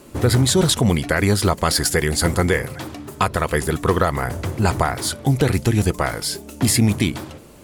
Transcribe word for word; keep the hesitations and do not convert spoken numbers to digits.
Las emisoras comunitarias La Paz Estéreo en Santander, a través del programa La Paz, un territorio de paz, y Simití,